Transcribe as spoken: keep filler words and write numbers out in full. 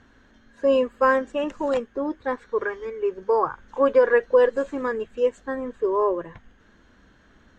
Su infancia y juventud transcurren en Lisboa, cuyos recuerdos se manifiestan en su obra.